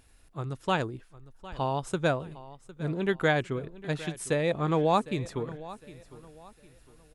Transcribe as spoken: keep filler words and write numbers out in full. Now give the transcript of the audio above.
On the Flyleaf, Paul Savelli, an undergraduate, I should say, on a walking tour.